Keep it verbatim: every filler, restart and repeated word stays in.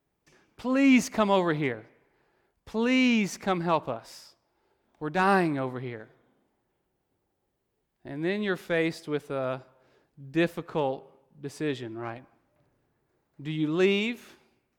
Please come over here. Please come help us. We're dying over here. And then you're faced with a difficult decision, right? Do you leave